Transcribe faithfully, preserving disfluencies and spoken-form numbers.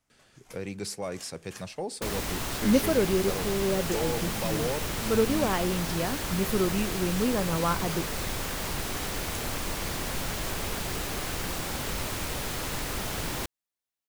Rigas Likes опять нашелся. Nĩ bũrũri ũrĩkũ wĩ andũ aingĩ? Bũrũri wa India nĩ bũrũri wĩ mũigana wa andũ.